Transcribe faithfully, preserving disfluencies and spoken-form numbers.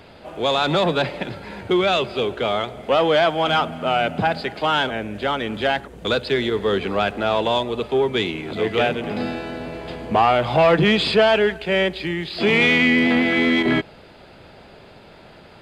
Well, I know that. Who else, though, Carl? Well, we have one out, uh, Patsy Cline and Johnny and Jack. Well, let's hear your version right now, along with the four B's. I'll be okay? Glad to do it. My heart is shattered, can't you see?